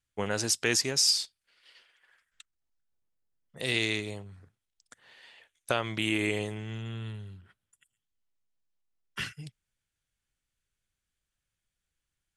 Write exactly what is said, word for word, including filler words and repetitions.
unas especias. eh, También